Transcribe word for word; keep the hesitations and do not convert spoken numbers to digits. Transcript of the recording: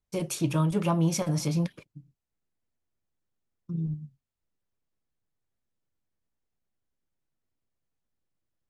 一些体征就比较明显的血性。嗯。